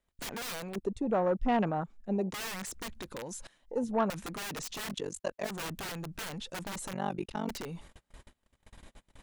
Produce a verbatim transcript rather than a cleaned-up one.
That man with the two dollar Panama and the glaring spectacles is one of the greatest judges that ever adorned the bench of Missinaba County.